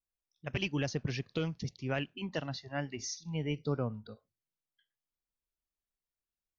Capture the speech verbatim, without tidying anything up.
La película se proyectó en Festival Internacional de Cine de Toronto.